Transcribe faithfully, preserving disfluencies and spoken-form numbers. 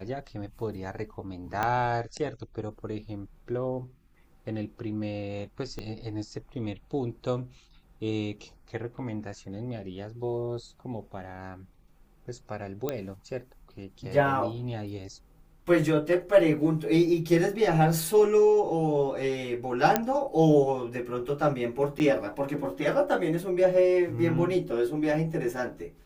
allá, ¿qué me podría recomendar? ¿Cierto? Pero por ejemplo, en el primer, pues e- en este primer punto, eh, ¿qué, qué recomendaciones me harías vos como para, pues para el vuelo, ¿cierto? Que, que hay de Ya, línea y eso. pues yo te pregunto, ¿y, y quieres viajar solo o eh, volando o de pronto también por tierra? Porque por tierra también es un viaje bien Mm, bonito, es un viaje interesante.